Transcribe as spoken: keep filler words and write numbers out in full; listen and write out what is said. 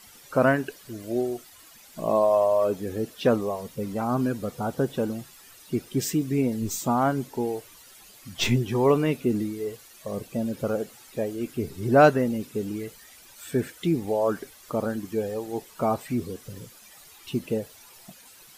Current वो जो है चल रहा होता है। यहाँ मैं बताता चलूँ कि किसी भी इंसान को झंझोड़ने के लिए और कहने तरह चाहिए कि हिला देने के लिए पचास वोल्ट करंट जो है वो काफ़ी होता है, ठीक है।